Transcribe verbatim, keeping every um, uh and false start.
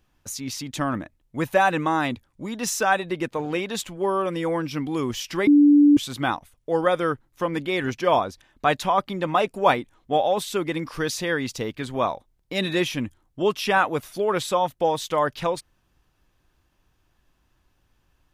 S E C tournament. With that in mind, we decided to get the latest word on the orange and blue straight from Chris's mouth, or rather, from the Gators' jaws, by talking to Mike White while also getting Chris Harry's take as well. In addition, we'll chat with Florida softball star Kelsey